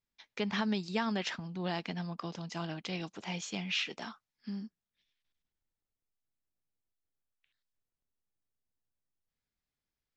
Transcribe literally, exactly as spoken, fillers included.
跟他们一样的程度来跟他们沟通交流，这个不太现实的。嗯